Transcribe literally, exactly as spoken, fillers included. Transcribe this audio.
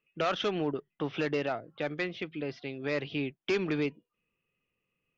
D'Arcy moved to Florida Championship Wrestling where he teamed with